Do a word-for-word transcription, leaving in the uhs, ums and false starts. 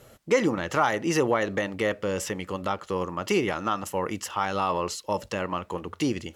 Gallium nitride is a wide bandgap semiconductor material known for its high levels of thermal conductivity.